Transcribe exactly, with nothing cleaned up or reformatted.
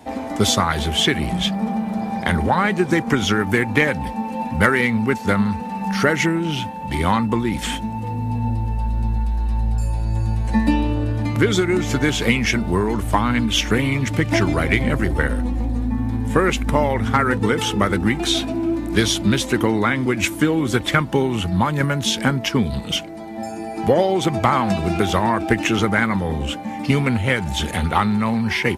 the size of cities? And why did they preserve their dead, burying with them treasures beyond belief? Visitors to this ancient world find strange picture writing everywhere. First called hieroglyphs by the Greeks, this mystical language fills the temples, monuments, and tombs. Walls abound with bizarre pictures of animals, human heads, and unknown shapes.